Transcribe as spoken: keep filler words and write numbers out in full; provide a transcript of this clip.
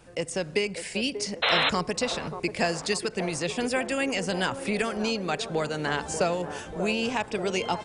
It's a big feat of competition because just what the musicians are doing is enough. You don't need much more than that. So we have to really up